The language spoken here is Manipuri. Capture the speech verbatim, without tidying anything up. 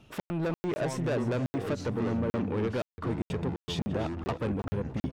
ꯐꯣꯟ ꯂꯝꯕꯤ ꯑꯁꯤꯗ ꯂꯝꯕꯤ ꯐꯠꯇꯕꯅ ꯃꯔꯝ ꯑꯣꯏꯔꯒ ꯑꯩꯈꯣꯏꯒꯤ ꯆꯠꯊꯣꯛ ꯆꯠꯁꯤꯟꯗ ꯑꯄꯟꯕ ꯈꯔ ꯄꯤ꯫